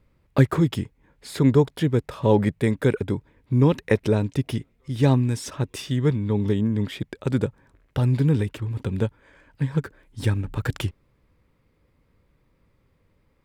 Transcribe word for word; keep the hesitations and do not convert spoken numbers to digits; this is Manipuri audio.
ꯑꯩꯈꯣꯏꯒꯤ ꯁꯨꯡꯗꯣꯛꯇ꯭ꯔꯤꯕ ꯊꯥꯎꯒꯤ ꯇꯦꯡꯀꯔ ꯑꯗꯨ ꯅꯣꯔꯊ ꯑꯦꯠꯂꯥꯟꯇꯤꯛꯀꯤ ꯌꯥꯝꯅ ꯁꯥꯊꯤꯕ ꯅꯣꯡꯂꯩ-ꯅꯨꯡꯁꯤꯠ ꯑꯗꯨꯗ ꯄꯟꯗꯨꯅ ꯂꯩꯈꯤꯕ ꯃꯇꯝꯗ ꯑꯩꯍꯥꯛ ꯌꯥꯝꯅ ꯄꯥꯈꯠꯈꯤ ꯫